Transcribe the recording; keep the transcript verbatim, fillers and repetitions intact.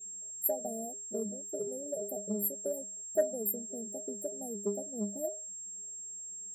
Do đó, đối với phụ nữ lựa chọn uống sữa tươi, cần bổ sung thêm các vi chất này từ các nguồn khác.